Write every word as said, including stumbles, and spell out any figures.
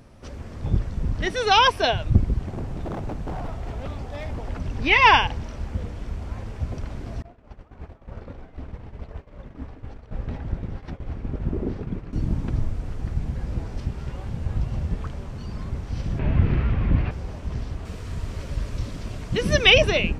This is awesome. Yeah. This is amazing.